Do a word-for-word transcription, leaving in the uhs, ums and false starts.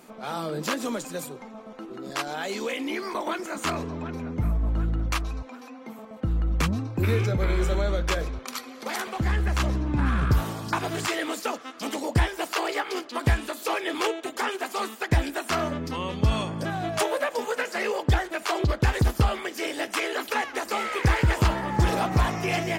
Ah, nje mashitila so. Ayiwe nimba kwanza so. Ngeza bana moyo bakali. Bayambo kanza so. Aba tushile moso, mtu kanza so ya mtu kanza so ni mtu kanza so sakanza so. Mama. Bubuda bubuda sayo kanza so ngo tari so mjila jila slata so kanza so. Kula pati